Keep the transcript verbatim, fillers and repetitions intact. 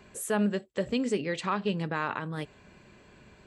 some of the, the things that you're talking about, I'm like,